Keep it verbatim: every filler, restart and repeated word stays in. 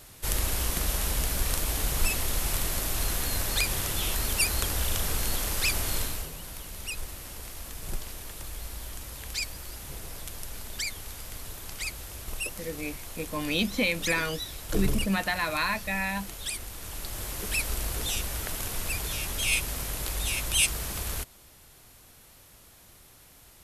Pero que, que comiste, en plan, tuviste que matar a la vaca.